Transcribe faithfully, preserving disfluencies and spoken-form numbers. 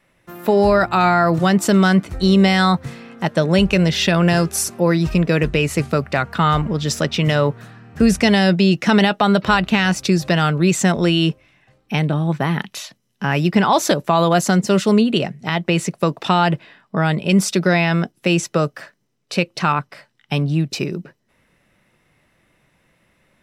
for our once a month email at the link in the show notes, or you can go to basic folk dot com. We'll just let you know who's going to be coming up on the podcast, who's been on recently, and all that. Uh, you can also follow us on social media at Basic Folk Pod. We're on Instagram, Facebook, TikTok, and YouTube.